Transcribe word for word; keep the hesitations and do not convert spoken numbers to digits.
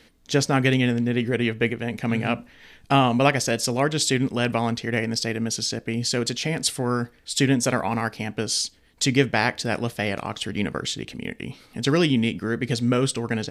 just now getting into the nitty gritty of big event coming mm-hmm. up. Um, but like I said, it's the largest student-led volunteer day in the state of Mississippi. So it's a chance for students that are on our campus to give back to that Lafayette Oxford University community. It's a really unique group because most organizations